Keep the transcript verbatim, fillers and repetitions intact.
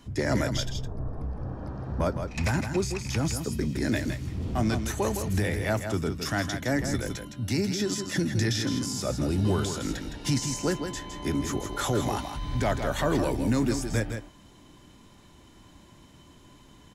damaged. But that was just the beginning. On the twelfth day after the tragic accident, Gage's condition suddenly worsened. He slipped into a coma. Doctor Harlow noticed that